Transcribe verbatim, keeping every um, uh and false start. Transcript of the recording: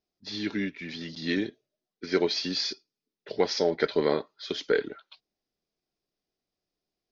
dix rue du Viguier, zéro six, trois cent quatre-vingts Sospel